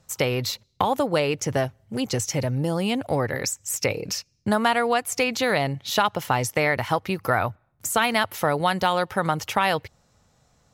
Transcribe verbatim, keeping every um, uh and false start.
stage, all the way to the we just hit a million orders stage. No matter what stage you're in, Shopify's there to help you grow. Sign up for a one dollar per month trial